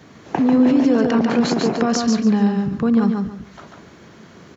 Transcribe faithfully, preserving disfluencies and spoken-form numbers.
Не увидела, там просто пасмурно, понял?